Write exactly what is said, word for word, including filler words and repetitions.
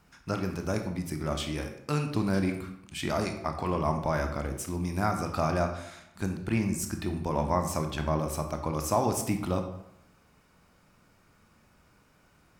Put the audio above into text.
Dar când te dai cu bițicla și e întuneric și ai acolo lampa aia care îți luminează calea, când prinzi câte un bolovan sau ceva lăsat acolo sau o sticlă,